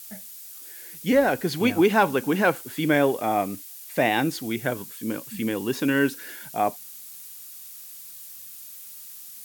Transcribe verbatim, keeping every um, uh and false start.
Yeah, because we, yeah. we have like we have female um, fans, we have female female listeners. Uh,